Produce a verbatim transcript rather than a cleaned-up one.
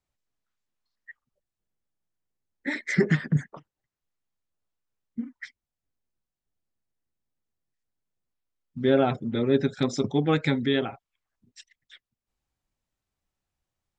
بيلعب في الدوريات الخمسة الكبرى، كان بيلعب.